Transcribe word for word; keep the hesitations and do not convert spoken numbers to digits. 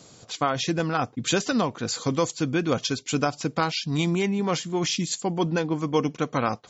trwała siedem lat i przez ten okres hodowcy bydła czy sprzedawcy pasz nie mieli możliwości swobodnego wyboru preparatu.